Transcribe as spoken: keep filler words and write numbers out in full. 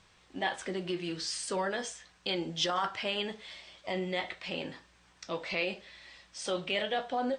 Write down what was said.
That's going to give you soreness in jaw pain and neck pain. Okay, so get it up on the